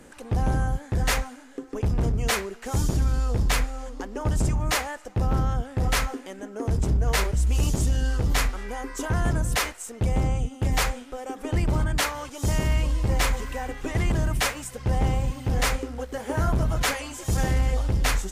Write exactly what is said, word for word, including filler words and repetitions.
Waiting on you to come through. I noticed you were at the bar, and I know that you noticed me too. I'm not trying to spit some game, but I really wanna know your name. You got a pretty little face to blame, with the help of a crazy frame. So